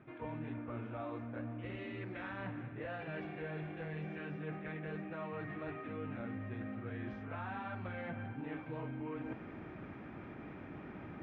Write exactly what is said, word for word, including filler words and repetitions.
Вспомнить, пожалуйста, имя. Я на счастье еще жив, когда снова смотрю на все свои шрамы. Не хлопают